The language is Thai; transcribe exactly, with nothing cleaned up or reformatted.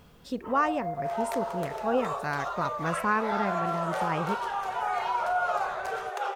คิดว่าอย่างน้อยที่สุดเนี่ยก็อยากจะกลับมาสร้างแรงบันดาลใจให้